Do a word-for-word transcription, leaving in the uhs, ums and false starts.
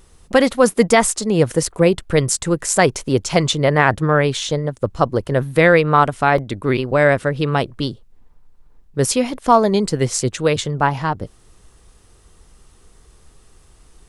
But it was the destiny of this great prince to excite the attention and admiration of the public in a very modified degree wherever he might be. Monsieur had fallen into this situation by habit.